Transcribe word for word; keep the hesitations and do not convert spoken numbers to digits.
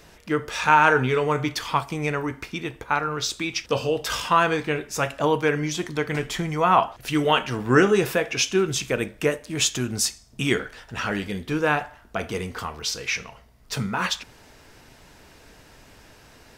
your pattern. You don't want to be talking in a repeated pattern of speech the whole time. It's like elevator music. They're going to tune you out. If you want to really affect your students, you got to get your students' ear. And how are you going to do that? By getting conversational. To master